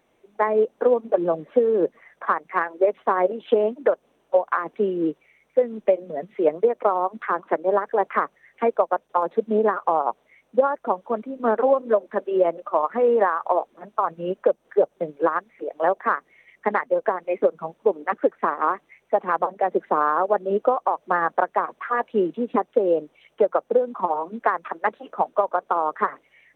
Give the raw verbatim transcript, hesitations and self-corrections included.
ได้ร่วมกันลงชื่อผ่านทางเว็บไซต์ change ดอท โอ อาร์ จี ซึ่งเป็นเหมือนเสียงเรียกร้องทางสัญลักษณ์ละค่ะให้กกต.ชุดนี้ลาออกยอดของคนที่มาร่วมลงทะเบียนขอให้ลาออกนั้นตอนนี้เกือบเกือบหนึ่งล้านเสียงแล้วค่ะขณะเดียวกันในส่วนของกลุ่มนักศึกษาสถาบันการศึกษาวันนี้ก็ออกมาประกาศท่าทีที่ชัดเจนเกี่ยวกับเรื่องของการทำหน้าที่ของกกต.ค่ะ